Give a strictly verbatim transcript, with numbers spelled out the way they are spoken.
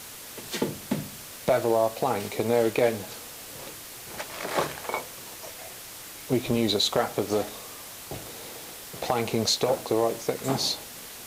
bevel our plank, and there again we can use a scrap of the planking stock, the right thickness,